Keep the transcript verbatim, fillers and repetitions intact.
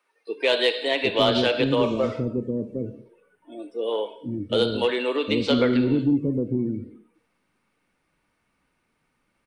तो क्या देखते हैं कि बादशाह के तौर पर तो हज़रत मौलवी नूरुद्दीन साहब बैठे हुए।